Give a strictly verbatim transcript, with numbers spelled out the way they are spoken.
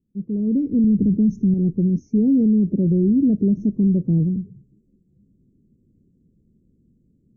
Concloure amb la proposta de la Comissió de no proveir la plaça convocada.